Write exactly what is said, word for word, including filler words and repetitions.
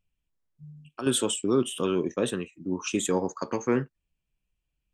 Alles, was du willst. Also, ich weiß ja nicht, du stehst ja auch auf Kartoffeln.